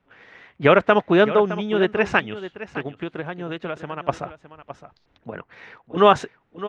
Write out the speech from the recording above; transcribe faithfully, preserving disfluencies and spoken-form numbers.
Y ahora estamos cuidando a un niño de tres años. Se cumplió tres años, de hecho, la semana pasada. Bueno, uno hace, uno